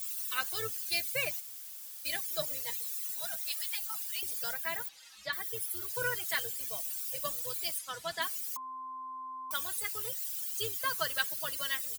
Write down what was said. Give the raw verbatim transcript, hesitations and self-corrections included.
आगुरु केबे विरक्त होई नाही मोर एमिते एक फ्रिज दरकार जहाँकि सुरखुर रे चालुथिबो एवं मोते सर्वदा समस्या को चिंता करबा को पड़िबो नाही।